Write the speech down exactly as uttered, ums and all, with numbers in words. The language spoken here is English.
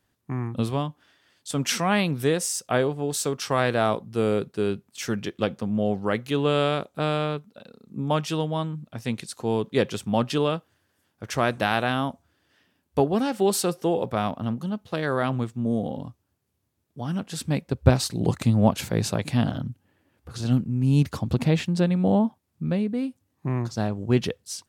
mm. as well. So I'm trying this. I've also tried out the the like the more regular uh, modular one. I think it's called yeah, just modular. I've tried that out. But what I've also thought about, and I'm gonna play around with more. Why not just make the best looking watch face I can? Because I don't need complications anymore. Maybe because hmm. I have widgets.